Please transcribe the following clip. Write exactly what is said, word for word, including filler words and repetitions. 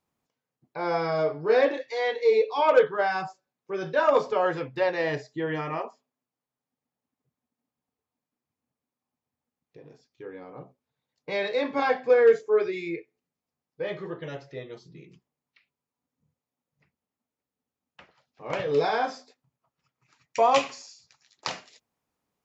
Uh, red and a autograph for the Dallas Stars of Denis Gurianov. Denis Gurianov. And impact players for the Vancouver Canucks, Daniel Sedin. All right, last box.